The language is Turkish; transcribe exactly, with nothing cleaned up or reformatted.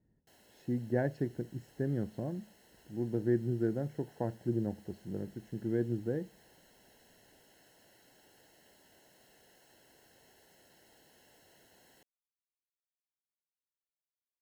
şeyi gerçekten istemiyorsan burada Wednesday'den çok farklı bir noktasın demektir. Çünkü Wednesday